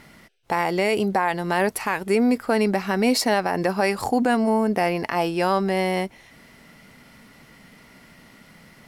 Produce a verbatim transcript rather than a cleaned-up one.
بله، این برنامه رو تقدیم میکنیم به همه شنونده های خوبمون در این ایام